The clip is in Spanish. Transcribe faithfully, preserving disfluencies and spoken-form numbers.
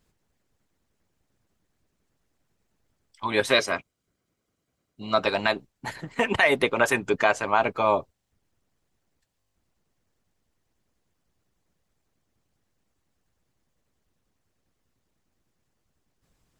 Julio César, no te con nadie, nadie te conoce en tu casa, Marco.